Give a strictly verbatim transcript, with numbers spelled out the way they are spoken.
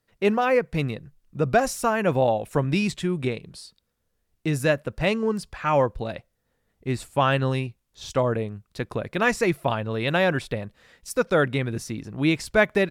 In my opinion, the best sign of all from these two games is that the Penguins' power play is finally starting to click. And I say finally, and I understand. It's the third game of the season. We expect it